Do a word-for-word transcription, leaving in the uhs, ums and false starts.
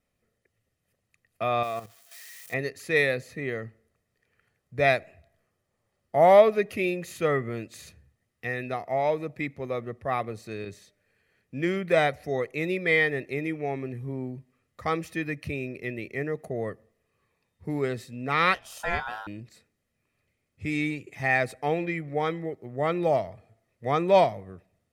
Uh, and it says here that all the king's servants and the, all the people of the provinces knew that for any man and any woman who comes to the king in the inner court who is not summoned, he has only one one law, one law,